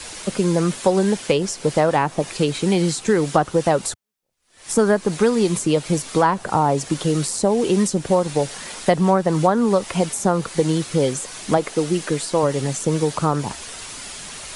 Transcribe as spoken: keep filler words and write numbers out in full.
looking them full in the face without affectation, it is true, but without scruple, so that the brilliancy of his black eyes became so insupportable that more than one look had sunk beneath his, like the weaker sword in a single combat.